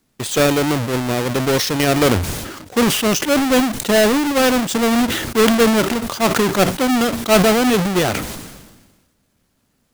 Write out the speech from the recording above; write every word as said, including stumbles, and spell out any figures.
İsrail'in bolmağıda boşlanýarlar. Kursuslar bilen täwil ayrımçylygyny bellemeklik hakykatdan gadagan edilýär.